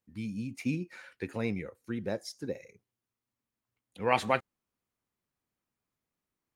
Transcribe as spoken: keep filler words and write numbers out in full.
B E T, to claim your free bets today. We're also